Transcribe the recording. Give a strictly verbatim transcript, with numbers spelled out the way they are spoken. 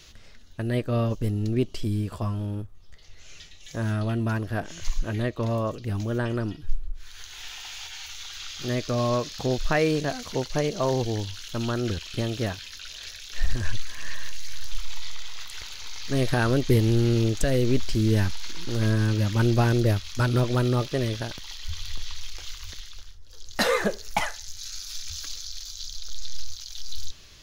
อันนี้ก็เป็นวิธีของอ่าวันบานค่ะอันนี้ก็เดี๋ยวเมื่อล้างน้ำนี่ก็โคไพ่ค่ะโคไพ่เอาน้ำมันเดือดยังแก่นี่ค่ะมันเป็นใจวิธีแบบแบบบานๆแบบบานนอกบานนอกที่ไหนครับ